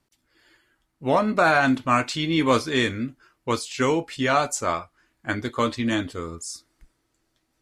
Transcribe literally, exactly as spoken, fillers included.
One band Martini was in was Joe Piazza and the Continentals.